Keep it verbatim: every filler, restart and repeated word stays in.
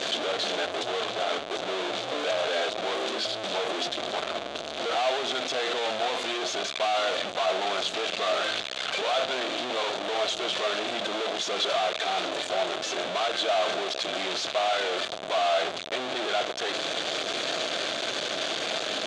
introduction that was worked out with news badass Morpheus, Morpheus two point oh. How was your take on Morpheus inspired by Lawrence Fishburne? Well, I think, you know, Lawrence Fishburne, he delivered such an iconic performance, and my job was to be inspired by anything that I could take